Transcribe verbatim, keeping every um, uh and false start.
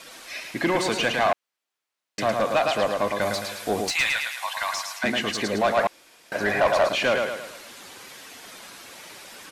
You can also check out type up That's Right Podcast or T F F Podcast. Make sure to give a like. It really helps out the show.